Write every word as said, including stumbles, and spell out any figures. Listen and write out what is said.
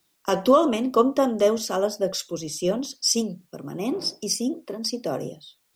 Actualment compta amb deu sales d'exposicions, cinc permanents i cinc transitòries.